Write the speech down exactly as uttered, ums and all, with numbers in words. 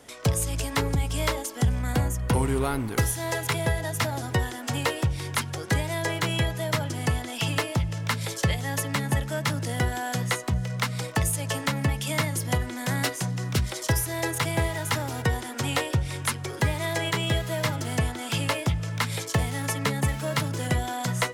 Ya sé que no me quieres ver más. Oriolander. Sabes que eras todo para mí. Si pudiera vivir yo te volvería a elegir. Pero si me acerco tú te vas. Ya sé que no me quieres ver más. Tú sabes que eras todo para mí. Si pudiera vivir yo te volvería a elegir. Pero si me acerco tú te vas.